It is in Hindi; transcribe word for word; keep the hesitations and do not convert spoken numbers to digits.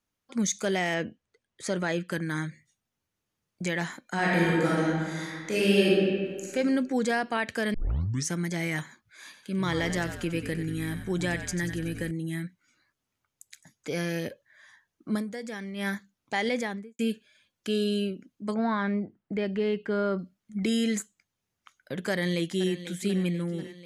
मुश्किल है सरवाइव करना जेड़ा साडे लोकां दा। ते फिर मैनूं पूजा पाठ करन समझ आया कि माला जाप किवें करनी है, पूजा अर्चना किवें करनी है। ते मंदर जान्ने आं, पैह्लें जांदी सी कि भगवान दे अग्गें इक डील करन लेई कि तुसीं मैनूं